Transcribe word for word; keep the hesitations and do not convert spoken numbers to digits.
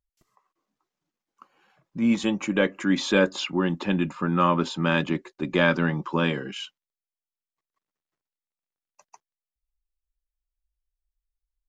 These introductory sets were intended for novice Magic: The Gathering players.